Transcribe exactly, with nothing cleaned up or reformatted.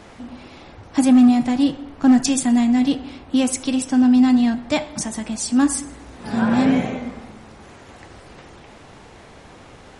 はじめにあたり、この小さな祈り、イエス・キリストの皆によってお捧げします。アーメン。